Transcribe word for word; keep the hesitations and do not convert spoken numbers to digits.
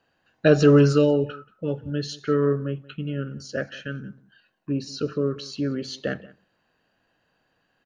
As a result of Mister McKinnon's action, he suffered serious damage.